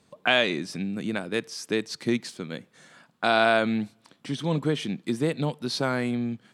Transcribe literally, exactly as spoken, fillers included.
A's, and you know that's that's Keeks for me. Um, just one question: is that not the same